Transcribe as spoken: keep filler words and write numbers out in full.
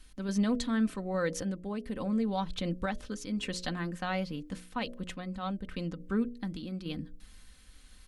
There was no time for words, and the boy could only watch in breathless interest and anxiety the fight which went on between the brute and the Indian.